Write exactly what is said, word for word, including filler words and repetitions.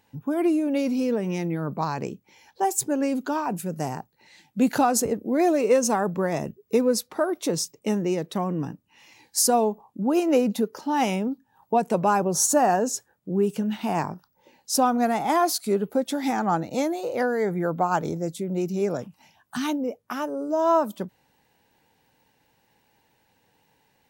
Where do you need healing in your body? Let's believe God for that, because it really is our bread. It was purchased in the atonement. So we need to claim what the Bible says we can have. So I'm going to ask you to put your hand on any area of your body that you need healing. I, I love to